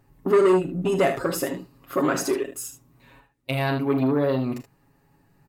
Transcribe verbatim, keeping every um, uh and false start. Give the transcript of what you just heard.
really be that person for my students. And when you were in